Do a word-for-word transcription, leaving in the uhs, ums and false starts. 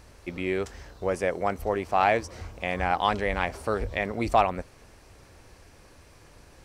Debut was at one forty-fives, and uh, Andre and I first, and we fought on the